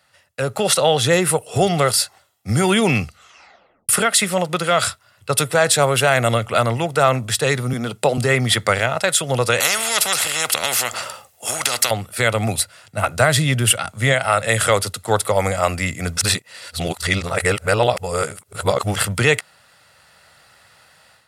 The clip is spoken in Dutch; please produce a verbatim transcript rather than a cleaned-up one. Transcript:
Uh, kost al zevenhonderd miljoen. Een fractie van het bedrag dat we kwijt zouden zijn aan een, aan een lockdown besteden we nu in de pandemische paraatheid, zonder dat er één woord wordt gerept over hoe dat dan verder moet. Nou, daar zie je dus weer aan een grote tekortkoming aan die in het gebrek